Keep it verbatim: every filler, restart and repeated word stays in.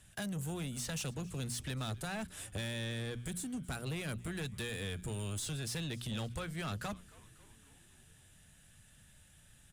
À nouveau, ici à Sherbrooke pour une supplémentaire. Euh, peux-tu nous parler un peu là, de euh, pour ceux et celles là, qui ne l'ont pas vu encore?